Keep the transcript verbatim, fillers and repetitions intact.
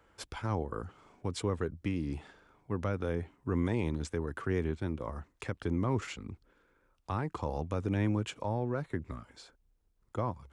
This power, whatsoever it be, whereby they remain as they were created and are kept in motion, I call by the name which all recognize, God.